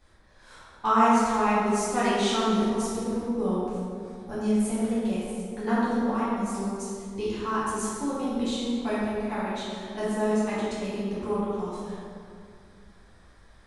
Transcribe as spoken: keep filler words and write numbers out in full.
Eyes tired with study shone the hospitable warmth on the assembled guests, and under the white muslins beat hearts as full of ambition, hope, and courage as those agitating the broadcloth.